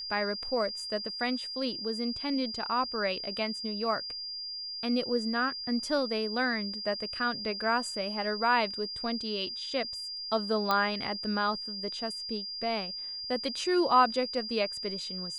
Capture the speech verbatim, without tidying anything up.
by reports that the French fleet was intended to operate against New York, and it was not until they learned that the Count de Grasse had arrived with twenty-eight ships of the line at the mouth of the Chesapeake Bay that the true object of the expedition was